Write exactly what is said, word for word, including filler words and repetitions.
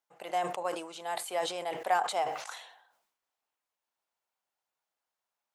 sempre tempo poi di cucinarsi la cena, il pranzo, cioè